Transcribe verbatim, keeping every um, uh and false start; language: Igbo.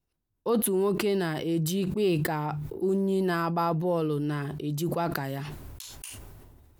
Otu nwoke na-eji kpee ka unyi na-agba bọọlụ na-ejikwa ka ya.